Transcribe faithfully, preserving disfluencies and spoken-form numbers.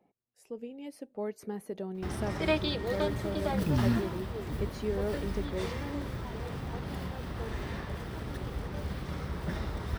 Slovenia supports Macedonia's sovereignty, territorial integrity, its Euro integration.